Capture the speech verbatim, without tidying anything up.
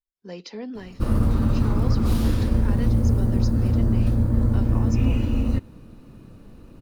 Later in life, Charles Robert added his mother's maiden name of Osborne.